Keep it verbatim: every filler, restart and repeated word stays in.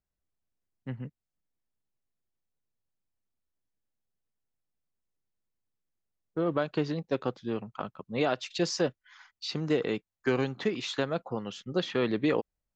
Hı hı. Yo, ben kesinlikle katılıyorum kanka buna. Ya açıkçası şimdi e, görüntü işleme konusunda şöyle bir olay